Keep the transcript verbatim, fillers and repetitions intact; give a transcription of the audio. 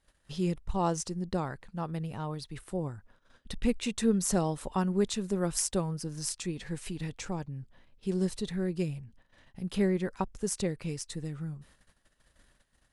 He had paused in the dark not many hours before, to picture to himself on which of the rough stones of the street her feet had trodden. He lifted her again, and carried her up the staircase to their room.